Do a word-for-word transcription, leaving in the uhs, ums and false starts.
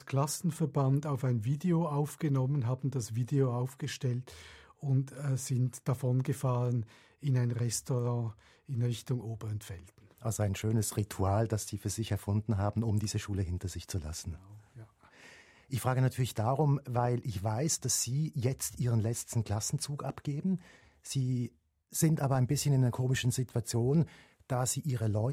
Klassenverband auf ein Video aufgenommen, haben das Video aufgestellt und äh, sind davongefahren in ein Restaurant in Richtung Oberentfelden. Also ein schönes Ritual, das Sie für sich erfunden haben, um diese Schule hinter sich zu lassen. Genau, ja. Ich frage natürlich darum, weil ich weiß, dass Sie jetzt Ihren letzten Klassenzug abgeben. Sie sind aber ein bisschen in einer komischen Situation, da Sie Ihre Leute